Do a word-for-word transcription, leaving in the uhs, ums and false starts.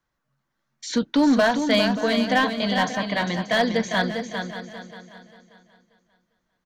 Su tumba se encuentra en la Sacramental de St.